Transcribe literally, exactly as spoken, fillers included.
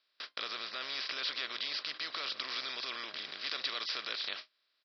Razem z nami jest Leszek Jagodziński, piłkarz drużyny Motor Lublin. Witam Cię bardzo serdecznie.